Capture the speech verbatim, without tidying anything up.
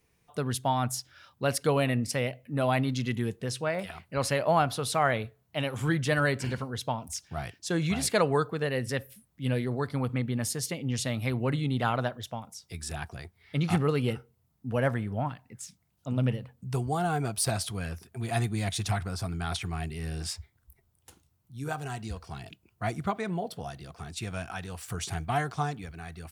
the response. Let's go in and say, no, I need you to do it this way. Yeah. It'll say, oh, I'm so sorry. And it regenerates a different response. Right. So you right. just got to work with it as if, you know, you're working with maybe an assistant and you're saying, hey, what do you need out of that response? Exactly. And you can uh, really get whatever you want. It's unlimited. The one I'm obsessed with, and we, I think we actually talked about this on the mastermind, is you have an ideal client, right? You probably have multiple ideal clients. You have an ideal first-time buyer client. You have an ideal